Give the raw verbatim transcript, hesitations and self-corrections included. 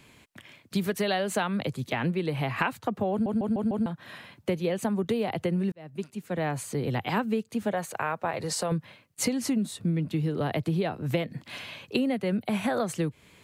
De fortæller alle sammen, at de gerne ville have haft rapporten, da de alle sammen vurderer, at den ville være vigtig for deres, eller er vigtig for deres arbejde som tilsynsmyndigheder af det her vand. En af dem er Haderslev